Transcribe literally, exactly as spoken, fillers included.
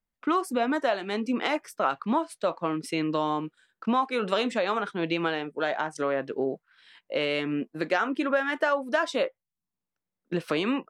פלוס באמת האלמנטים אקסטרה, כמו סטוקהולם סינדרום, כמו כאילו דברים שהיום אנחנו יודעים עליהם, ואולי אז לא ידעו, וגם כאילו באמת העובדה שלפעמים